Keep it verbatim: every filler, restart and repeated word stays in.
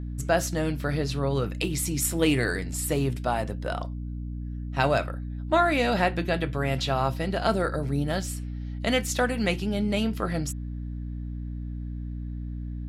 He's best known for his role of A C Slater in Saved by the Bell. However, Mario had begun to branch off into other arenas and had started making a name for himself.